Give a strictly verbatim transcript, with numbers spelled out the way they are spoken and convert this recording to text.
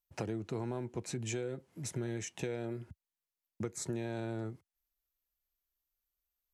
Tady u toho mám pocit, že jsme ještě obecně